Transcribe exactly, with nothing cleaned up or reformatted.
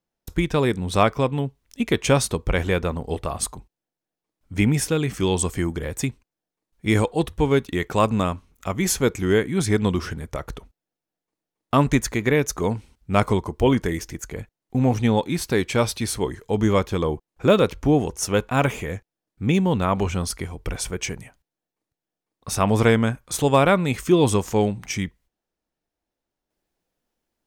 spýtal jednu základnú, i keď často prehliadanú otázku. Vymysleli filozofiu Gréci? Jeho odpoveď je kladná a vysvetľuje ju zjednodušene takto. Antické Grécko, nakoľko politeistické, umožnilo istej časti svojich obyvateľov hľadať pôvod svet arché mimo náboženského presvedčenia. Samozrejme, slová ranných filozofov či